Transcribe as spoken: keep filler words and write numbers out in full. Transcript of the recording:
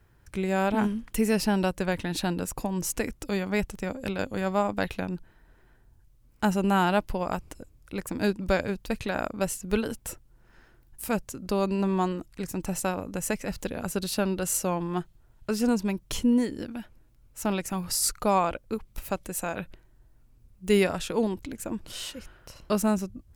skulle göra. Mm. Tills jag kände att det verkligen kändes konstigt. Och jag vet att jag, eller, och jag var verkligen alltså nära på att liksom ut, börja utveckla vestibulit. För att då när man liksom testade sex efter det, alltså det kändes som, alltså det kändes som en kniv som liksom skar upp för att det så här, det gör så ont liksom. Shit. Och sen så